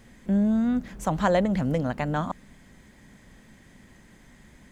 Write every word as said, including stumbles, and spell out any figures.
อืม สองพัน แล้วหนึ่งแถมหนึ่งละกันเนาะ